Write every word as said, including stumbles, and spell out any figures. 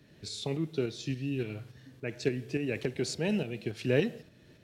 Sans doute suivi l'actualité il y a quelques semaines avec Philae.